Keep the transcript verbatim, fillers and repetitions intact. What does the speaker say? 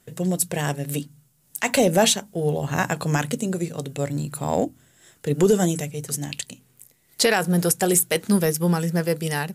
pomôcť práve vy. Aká je vaša úloha ako marketingových odborníkov pri budovaní takejto značky? Včera sme dostali spätnú väzbu, mali sme webinár